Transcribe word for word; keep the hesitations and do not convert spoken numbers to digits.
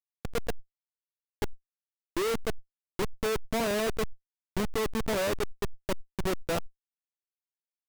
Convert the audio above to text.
moeda, não teve moeda